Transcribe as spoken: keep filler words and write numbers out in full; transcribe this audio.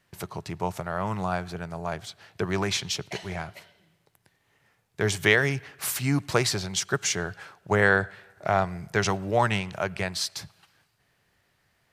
difficulty, both in our own lives and in the lives, the relationship that we have. There's very few places in Scripture where um, there's a warning against